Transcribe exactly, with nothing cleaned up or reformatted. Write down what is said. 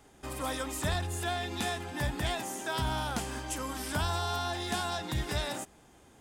В твоем сердце нет мне места, чужая невеста.